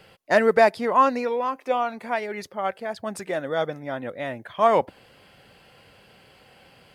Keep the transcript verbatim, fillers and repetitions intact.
And we're back here on the Locked On Coyotes podcast. Once again, Robin Leonio and Carl